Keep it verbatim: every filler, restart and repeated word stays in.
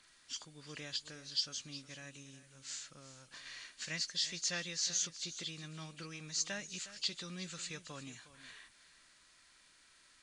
с говоряща, защото сме играли в Френска Швейцария с субтитри на много други места и включително и в Япония.